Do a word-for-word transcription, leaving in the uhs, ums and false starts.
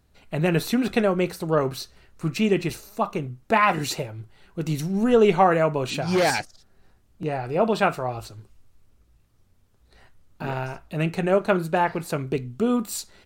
And then as soon as Kano makes the ropes, Fujita just fucking batters him with these really hard elbow shots. Yes. Yeah, the elbow shots are awesome. Yes. Uh, and then Kano comes back with some big boots.